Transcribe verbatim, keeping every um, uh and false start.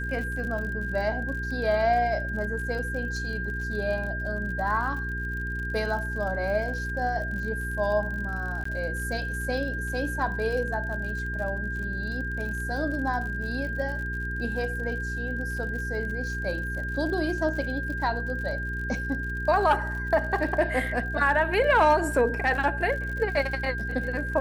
esqueci o nome do verbo, que é, mas eu sei o sentido, que é andar pela floresta de forma, é, sem, sem, sem saber exatamente para onde ir, pensando na vida e refletindo sobre sua existência. Tudo isso é o significado do verbo. Olá! Maravilhoso! Quero aprender